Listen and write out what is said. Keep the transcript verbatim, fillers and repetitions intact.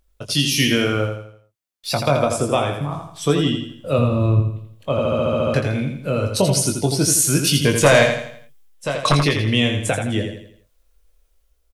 继续的想办法 survive 嘛，所以呃呃，可能呃，纵使不是实体的在在空间里面展演，